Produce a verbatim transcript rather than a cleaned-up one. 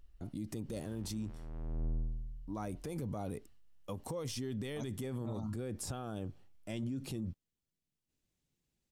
You think that energy, like, think about it. Of course, you're there to give them a good time, and you can